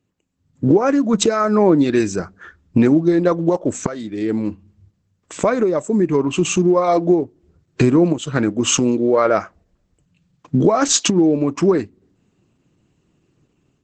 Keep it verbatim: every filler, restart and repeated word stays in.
gwali gukyanoonyereza ne gugenda gugwa ku fayiro emu. Fayiro yafumita olususu lwago era omusota ne gusunguwala. Gwasitula omutwe